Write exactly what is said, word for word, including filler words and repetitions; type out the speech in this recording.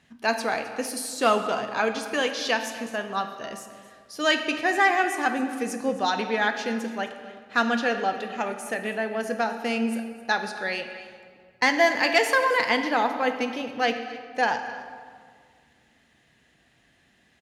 That's right. This is so good. I would just be like, chef's kiss, I love this. So like, because I was having physical body reactions of like how much I loved it, how excited I was about things, that was great. And then I guess I want to end it off by thinking like that